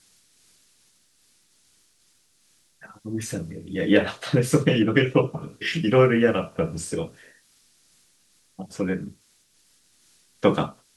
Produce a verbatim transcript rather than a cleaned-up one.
野口さんね、いや、嫌だったね。それ、いろいろ、いろいろ嫌だったんですよ。それとか。